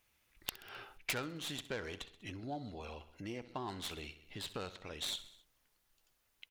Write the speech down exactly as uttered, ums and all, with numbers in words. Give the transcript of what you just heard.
Jones is buried in Womwell near Barnsley, his birthplace.